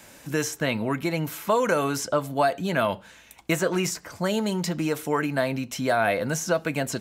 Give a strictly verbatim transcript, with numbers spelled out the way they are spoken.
This thing, we're getting photos of what, you know, is at least claiming to be a forty ninety Ti, and this is up against a